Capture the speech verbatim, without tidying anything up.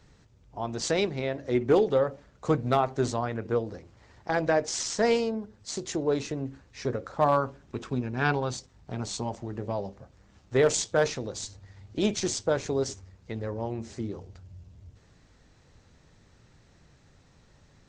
On the same hand, a builder could not design a building. And that same situation should occur between an analyst and a software developer. They're specialists. Each is specialist in their own field.